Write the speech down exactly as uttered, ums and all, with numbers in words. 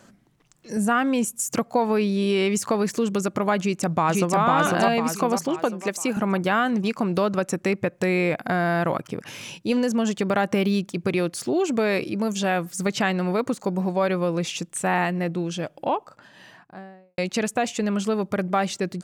Замість строкової військової служби запроваджується базова, базова військова служба базова, для всіх громадян віком до двадцяти п'яти років. І вони зможуть обирати рік і період служби, і ми вже в звичайному випуску обговорювали, що це не дуже ок. Через те, що неможливо передбачити тоді